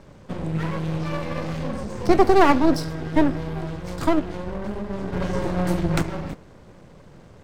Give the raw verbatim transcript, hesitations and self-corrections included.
كده كده يا عبودي هنا ادخل.